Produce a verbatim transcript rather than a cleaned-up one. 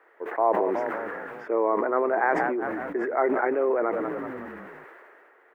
or problems. So, um, and I'm going to ask you, is, I, I know, and I'm